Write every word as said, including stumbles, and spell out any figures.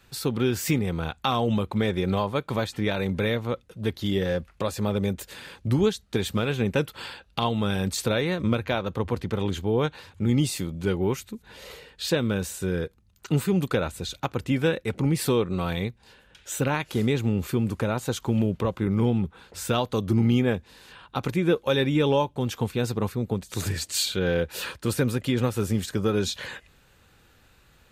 Sobre cinema, há uma comédia nova que vai estrear em breve, daqui a aproximadamente duas, três semanas. No entanto, há uma antestreia marcada para o Porto e para Lisboa no início de agosto. Chama-se Um Filme do Caraças. À partida é promissor, não é? Será que é mesmo um filme do caraças, como o próprio nome se autodenomina? À partida, olharia logo com desconfiança para um filme com títulos destes. Uh, trouxemos aqui as nossas investigadoras